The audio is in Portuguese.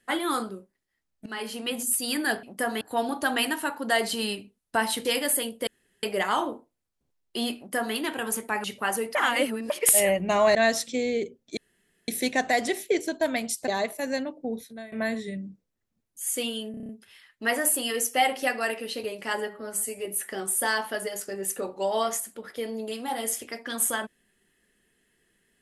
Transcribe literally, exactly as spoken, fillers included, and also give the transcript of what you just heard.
trabalhando. Mas de medicina também, como também na faculdade particular chega a ser integral, e também, né, para você pagar de quase oito Ah, mil. É, não, eu acho que. E fica até difícil também de estar e fazendo o curso, né? Eu imagino. Sim. Mas assim, eu espero que agora que eu cheguei em casa eu consiga descansar, fazer as coisas que eu gosto, porque ninguém merece ficar cansado